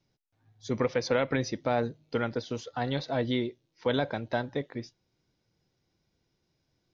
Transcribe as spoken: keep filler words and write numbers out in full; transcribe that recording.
Su profesora principal durante sus años allí fue la cantante Cristina Aguilera.